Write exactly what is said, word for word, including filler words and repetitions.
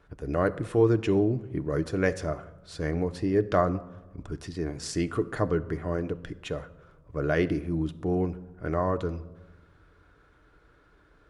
But the night before the duel, he wrote a letter saying what he had done and put it in a secret cupboard behind a picture of a lady who was born an Arden.